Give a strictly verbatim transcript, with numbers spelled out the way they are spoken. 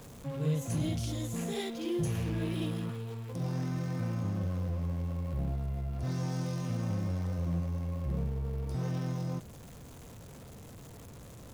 Where snitches set you free.